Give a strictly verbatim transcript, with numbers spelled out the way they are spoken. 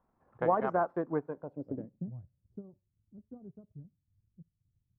Okay, why does that fit with the customer service? Okay. Why? So let's draw this up here.